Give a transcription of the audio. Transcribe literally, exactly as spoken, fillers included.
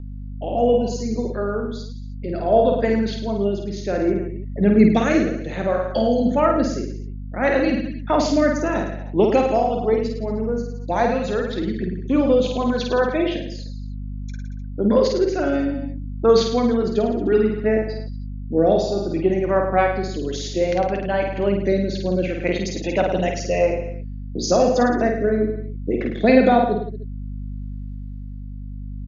all of the single herbs in all the famous formulas we studied, and then we buy them to have our own pharmacy, right? I mean, how smart is that? Look up all the greatest formulas, buy those herbs so you can fill those formulas for our patients. But most of the time, those formulas don't really fit. We're also at the beginning of our practice, so we're staying up at night filling famous formulas for patients to pick up the next day. Results aren't that great. They complain about the